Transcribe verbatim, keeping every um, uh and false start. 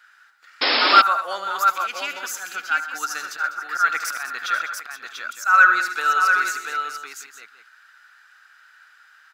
However, almost eighty-eight percent of that goes into current expenditure. Salaries, bills, basic bills, basically.